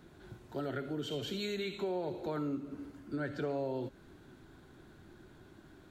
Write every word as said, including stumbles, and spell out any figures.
con los recursos hídricos, con nuestro